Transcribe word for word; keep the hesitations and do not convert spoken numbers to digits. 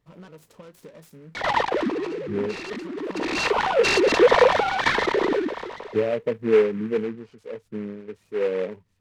immer das tollste Essen. Nee. Ja, ich glaube, hier libanesisches Essen ist äh,